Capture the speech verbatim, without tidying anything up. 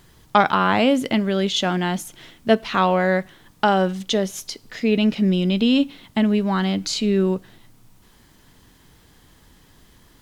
our eyes and really shown us the power of just creating community. And we wanted to